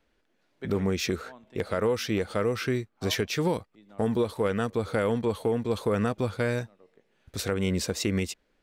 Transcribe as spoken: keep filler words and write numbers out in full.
думающих «я хороший, я хороший». За счет чего? Он плохой, она плохая, он плохой, он плохой, она плохая. По сравнению со всеми этими